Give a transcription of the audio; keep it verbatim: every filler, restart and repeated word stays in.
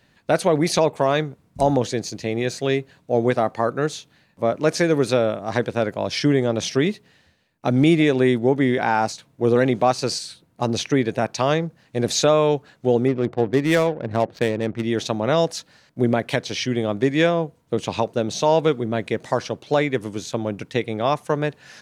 That's why we solve crime almost instantaneously or with our partners. But let's say there was a, a hypothetical, a shooting on the street. Immediately, we'll be asked, were there any buses on the street at that time? And if so, we'll immediately pull video and help, say, an M P D or someone else. We might catch a shooting on video, which will help them solve it. We might get partial plate if it was someone taking off from it.